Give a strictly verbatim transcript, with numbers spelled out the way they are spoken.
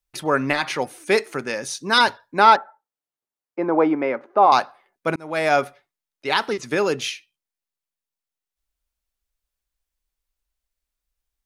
were a natural fit for this. Not, not in the way you may have thought, but in the way of the Athletes Village